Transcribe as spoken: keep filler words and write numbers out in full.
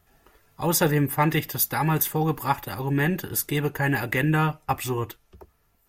Außerdem fand ich das damals vorgebrachte Argument, es gebe keine Agenda, absurd.